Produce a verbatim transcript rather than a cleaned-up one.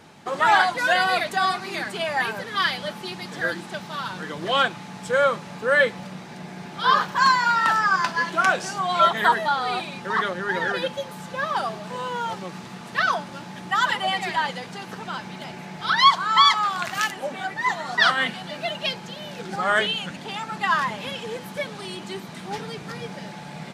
No, no, no, don't you dare. Nice and high. Let's see if it turns to fog. Here we go. One, two, three. Oh! It does. Cool. Okay, here we go. Here we go. Here we go. Here we go. You're making snow. No, not an Angie either. Just come on, be nice. Oh, oh that is oh. very cool. Sorry. You're gonna get deep. Sorry. Deep. The camera guy. It instantly just totally freezes.